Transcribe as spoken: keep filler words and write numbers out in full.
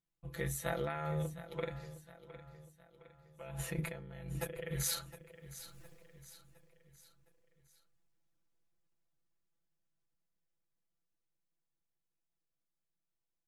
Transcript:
que salado, pues básicamente eso.